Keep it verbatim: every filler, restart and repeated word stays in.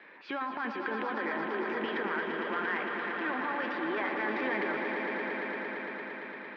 希望唤起更多的人对自闭症儿童的关爱。内容换位体验让志愿者。